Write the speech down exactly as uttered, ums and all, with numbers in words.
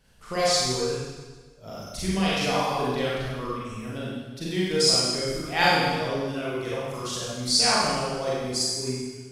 Crestwood uh, to my job in downtown Birmingham. And to do this, I would go through Avondale, and then I would get on First Avenue South, and I would like basically